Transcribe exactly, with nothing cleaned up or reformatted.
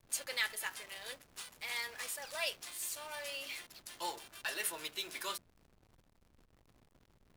took a nap this afternoon, and I slept late. Sorry. Oh, I left for meeting because